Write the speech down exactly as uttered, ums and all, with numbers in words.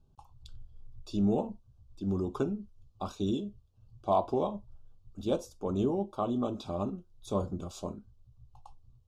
Timor, die Molukken, Aceh, Papua und jetzt Borneo, Kalimantan zeugen davon.